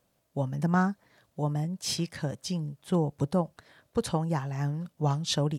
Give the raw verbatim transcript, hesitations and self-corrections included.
我们的吗？我们岂可静坐不动，不从亚兰王手里